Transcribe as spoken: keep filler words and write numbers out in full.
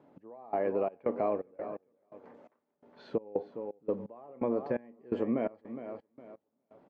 dry that I took out of there. So, so the bottom of the tank is a mess, a mess, a mess.